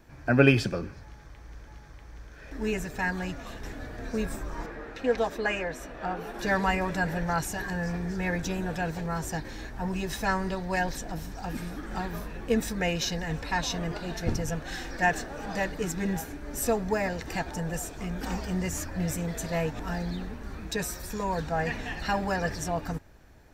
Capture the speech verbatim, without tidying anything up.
and releasable. We as a family, we've peeled off layers of Jeremiah O'Donovan Rossa and Mary Jane O'Donovan Rossa, and we have found a wealth of, of, of information and passion and patriotism that that has been so well kept in this in, in, in this museum today. I'm just floored by how well it has all come.